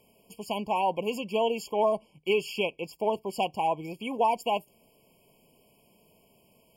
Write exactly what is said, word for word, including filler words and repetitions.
percentile, but his agility score is shit. It's fourth percentile, because if you watch that